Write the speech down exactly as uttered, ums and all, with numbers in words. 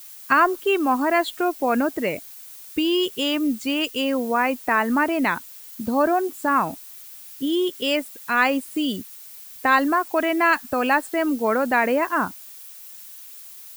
ᱟᱢ ᱠᱤ ᱢᱚᱦᱟᱨᱟᱥᱴᱨᱚ ᱯᱚᱱᱚᱛ ᱨᱮ ᱯᱤ ᱮᱢ ᱡᱮ ᱮ ᱳᱣᱟᱭ ᱛᱟᱞᱢᱟ ᱨᱮᱱᱟᱜ ᱫᱷᱚᱨᱚᱱ ᱥᱟᱣ ᱤ ᱮᱥ ᱟᱭ ᱥᱤ ᱛᱟᱞᱢᱟ ᱠᱚᱨᱮᱱᱟᱜ ᱛᱚᱞᱟᱥᱨᱮᱢ ᱜᱚᱲᱚ ᱫᱟᱲᱮᱭᱟᱜᱼᱟ ?